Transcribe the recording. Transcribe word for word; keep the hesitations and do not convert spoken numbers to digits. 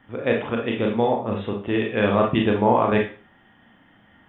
peut être également sauté rapidement avec